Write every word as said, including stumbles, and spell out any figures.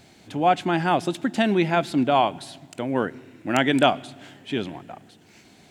to watch my house. Let's pretend we have some dogs. Don't worry, we're not getting dogs. She doesn't want dogs.